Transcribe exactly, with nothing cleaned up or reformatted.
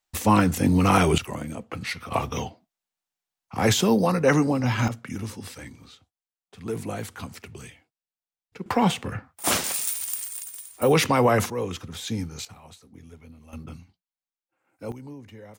fine thing when I was growing up in Chicago. I so wanted everyone to have beautiful things, to live life comfortably, to prosper. I wish my wife Rose could have seen this house that we live in in London. Now, we moved here after